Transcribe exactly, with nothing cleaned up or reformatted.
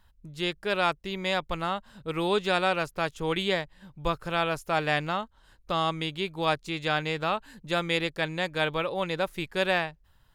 जेकर रातीं में अपना रोज आह्‌ला रस्ता छोड़ियै बक्खरा रस्ता लैन्नां तां मिगी गोआची जाने दा जां मेरे कन्नै गड़बड़ होने दा फिकर ऐ।